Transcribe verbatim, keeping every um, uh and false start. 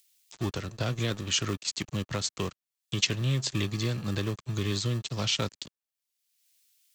хутор, да оглядывая широкий степной простор, не чернеются ли где на далеком горизонте лошадки.